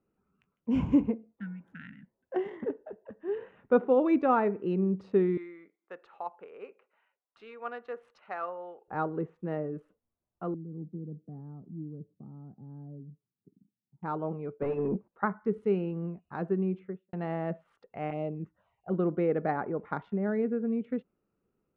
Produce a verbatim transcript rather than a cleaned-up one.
I'm excited. Before we dive into the topic, do you want to just tell our listeners a little bit about you as far as how long you've been practicing as a nutritionist and a little bit about your passion areas as a nutritionist?